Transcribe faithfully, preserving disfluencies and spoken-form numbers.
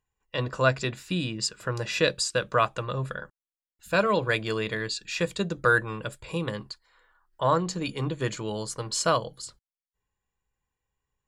and collected fees from the ships that brought them over. Federal regulators shifted the burden of payment onto the individuals themselves.